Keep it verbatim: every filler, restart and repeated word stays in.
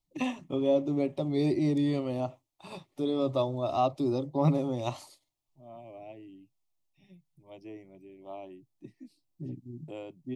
तो गया तू बेटा मेरे एरिया में आ, तुझे बताऊंगा। आप तो इधर कोने में आ। हाँ भाई, मजे ही मजे भाई। तो